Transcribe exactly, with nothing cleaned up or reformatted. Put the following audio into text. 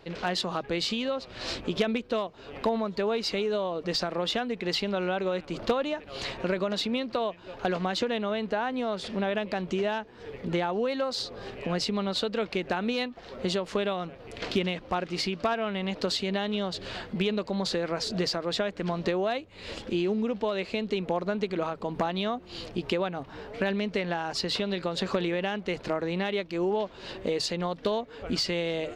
a esos apellidos y que han visto cómo Montevideo se ha ido desarrollando y creciendo a lo largo de esta historia. El reconocimiento a los mayores de noventa años, una gran cantidad de abuelos, como decimos nosotros, que también ellos fueron quienes participaron en estos cien años viendo cómo se desarrollaba este Montevideo, y un grupo de gente importante que los acompañó y que, bueno, realmente en la sesión del Consejo Deliberante extraordinaria que hubo eh, se notó y se